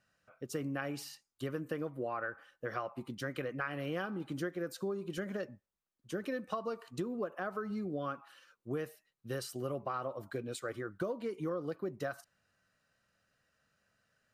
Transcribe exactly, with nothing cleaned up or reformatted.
It's a nice given thing of water. Their help. You can drink it at nine a.m. You can drink it at school. You can drink it at drink it in public. Do whatever you want with this little bottle of goodness right here. Go get your Liquid Death